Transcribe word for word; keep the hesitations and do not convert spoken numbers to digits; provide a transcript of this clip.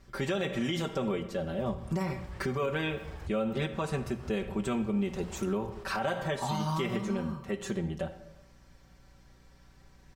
그 전에 빌리셨던 거 있잖아요. 네. 그거를 연 일 퍼센트대 고정금리 대출로 갈아탈 수 아. 있게 해주는 대출입니다.